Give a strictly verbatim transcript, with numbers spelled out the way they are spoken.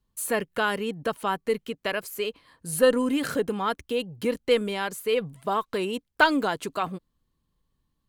سرکاری دفاتر کی طرف سے ضروری خدمات کے گرتے معیار سے واقعی تنگ آ چکا ہوں۔